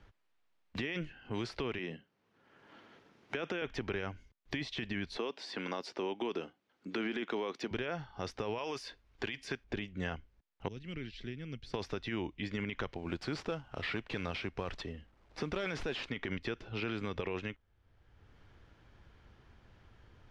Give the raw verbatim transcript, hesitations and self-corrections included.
День в истории. пятое октября тысяча девятьсот семнадцатого года. До Великого Октября оставалось тридцать три дня. Владимир Ильич Ленин написал статью из дневника публициста «Ошибки нашей партии». Центральный стачечный комитет «Железнодорожник»